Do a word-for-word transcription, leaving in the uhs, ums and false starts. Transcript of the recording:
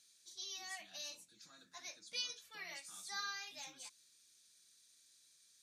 here is a bit big for their size, and yeah.